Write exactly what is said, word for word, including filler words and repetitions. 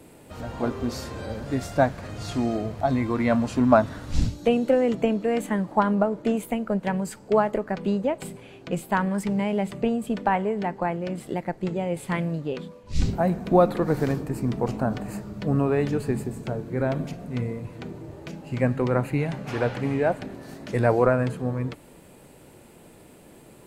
la cual pues destaca su alegoría musulmana. Dentro del templo de San Juan Bautista encontramos cuatro capillas. Estamos en una de las principales, la cual es la capilla de San Miguel. Hay cuatro referentes importantes. Uno de ellos es esta gran eh, gigantografía de la Trinidad, elaborada en su momento